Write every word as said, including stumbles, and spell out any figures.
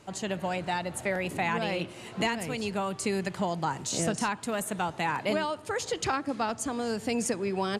should avoid that. It's very fatty. Right, That's right. when you go to the cold lunch. Yes. So talk to us about that. And well, first to talk about some of the things that we want